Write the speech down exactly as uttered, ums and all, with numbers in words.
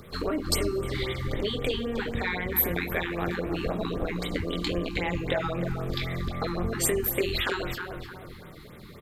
went to the meeting. My parents and my grandmother, we all went to the meeting, and um, um, since they have